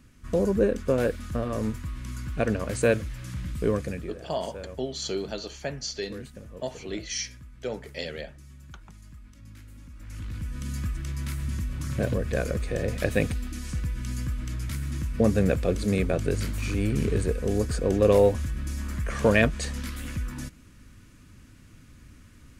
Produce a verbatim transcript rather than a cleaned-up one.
a little bit, but um, I don't know. I said we weren't going to do that. The park so also has a fenced-in, off-leash dog area. That worked out okay. I think one thing that bugs me about this G is it looks a little cramped.